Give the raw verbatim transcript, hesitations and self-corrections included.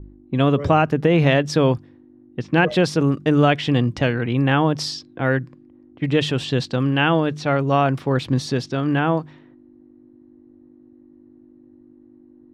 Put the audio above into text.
you know, the right. plot that they had. So it's not right. just election integrity. Now it's our judicial system. Now it's our law enforcement system. Now